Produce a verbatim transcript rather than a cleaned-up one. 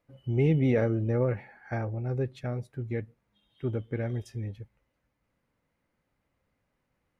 Maybe I will never have another chance to get to the pyramids in Egypt.